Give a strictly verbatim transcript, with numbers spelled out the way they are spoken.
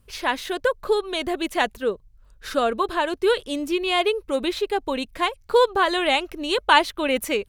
শাশ্বত খুব মেধাবী ছাত্র। সর্বভারতীয় ইঞ্জিনিয়ারিং প্রবেশিকা পরীক্ষায় খুব ভালো র‍্যাঙ্ক নিয়ে পাশ করেছে।